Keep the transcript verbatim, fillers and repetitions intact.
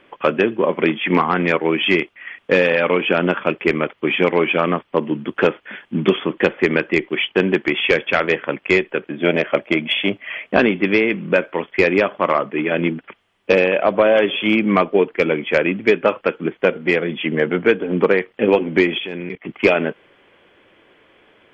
قەدەر و ئەڤڕێجیمەعانێ ڕۆژێ ڕۆژانە خەڵکێ مەتکوژە ڕۆژانە سەد و دو کەس دو سەد کەسێ مەتێکوشتن لە پێشیا چاوێ خەڵکێ تەلڤیزیۆنێ خەڵکێ گشی یعنی دەوێ بەرپرسیاریا خۆڕابێ یعنی ئەبایژی مەگۆت گەلک جاری دەبێت دەختێک لەسەر بێ ڕێجیمێ ببێت هەندڕێک وەک بێژن کتیانت